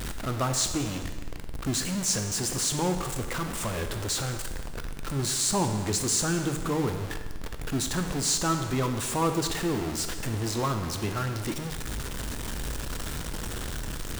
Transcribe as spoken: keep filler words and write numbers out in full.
and thy speed, whose incense is the smoke of the campfire to the south, whose song is the sound of going, whose temples stand beyond the farthest hills in his lands behind the east.